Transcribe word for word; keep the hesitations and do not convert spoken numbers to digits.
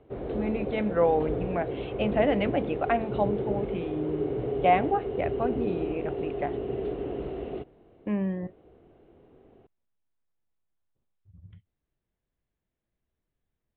menu cho em rồi, nhưng mà em thấy là nếu mà chỉ có ăn không thôi thì chán quá, chả có gì đặc biệt cả. Ừm,